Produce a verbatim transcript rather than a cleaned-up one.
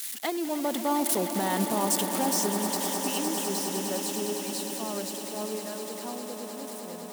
Anyone but Barthorpe man, past or present, be interested in that story so far as to carry an old account of it with him.